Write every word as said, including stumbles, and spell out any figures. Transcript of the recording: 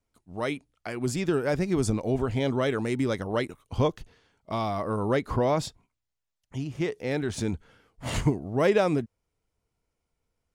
right. It was either, I think it was an overhand right or maybe like a right hook uh, or a right cross. He hit Anderson right on the